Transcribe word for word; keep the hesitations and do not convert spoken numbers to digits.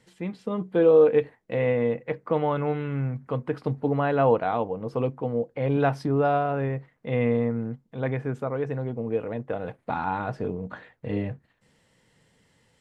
Simpson, pero es, eh, es como en un contexto un poco más elaborado, pues no solo es como en la ciudad de- em, en la que se desarrolla, sino que como que de repente van al espacio. eh,